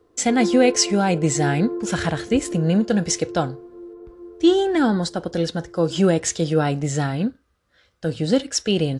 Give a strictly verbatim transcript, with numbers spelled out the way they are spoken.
σε ένα γιου εξ γιου άι design που θα χαραχτεί στη μνήμη των επισκεπτών. Τι είναι όμως το αποτελεσματικό γιου εξ και γιου άι design? Το User Experience